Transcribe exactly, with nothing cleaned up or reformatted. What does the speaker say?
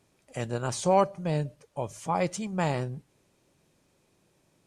and an assortment of fighting men